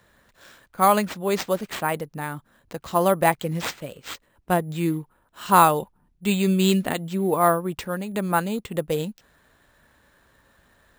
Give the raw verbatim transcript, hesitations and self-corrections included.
Carling's voice was excited now, the color back in his face. But you, how? Do you mean that you are returning the money to the bank?